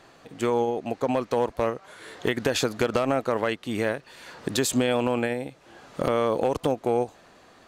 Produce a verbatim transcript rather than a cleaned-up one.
जो मुकम्मल तौर पर एक दहशतगर्दाना कार्रवाई की है, जिसमें उन्होंने औरतों को